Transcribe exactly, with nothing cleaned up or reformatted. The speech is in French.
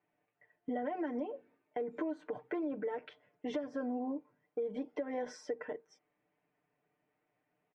La même année, elle pose pour Penny Black, Jason Wu et Victoria's Secret.